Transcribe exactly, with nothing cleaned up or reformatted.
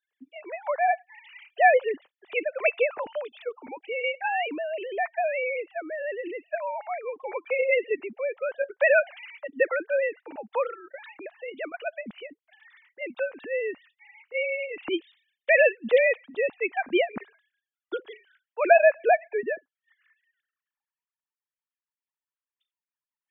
¿Quieres mejorar? ¿Sabes? Siento que me quejo mucho, como que, ay, me duele la cabeza, me duele el estómago, como que ese tipo de cosas, pero de pronto es como por, no sé, llamar la atención. Entonces, eh, sí, pero yo, yo estoy cambiando. Una red flag tuya.